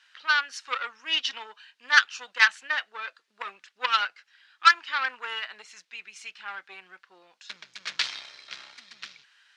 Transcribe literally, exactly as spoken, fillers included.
plans for a regional natural gas network won't work. I'm Karen Weir, and this is B B C Caribbean Report.